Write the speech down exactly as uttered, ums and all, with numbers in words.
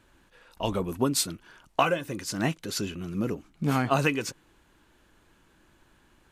I'll go with Winston. I don't think it's an act decision in the middle. No. I think it's